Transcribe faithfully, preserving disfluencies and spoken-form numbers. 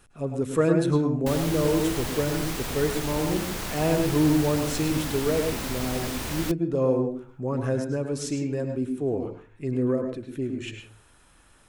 of the friends whom one knows for friends at the first moment, and who one seems to recognize even though one has never seen them before, interrupted Feversham.